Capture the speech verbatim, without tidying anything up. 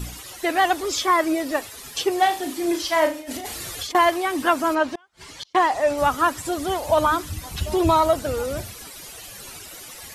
Deməli bu şəriyyəcə kimlərsə kimi şəriyyəcə şəriyən qazanacaq, haqsızı olan tutulmalıdır.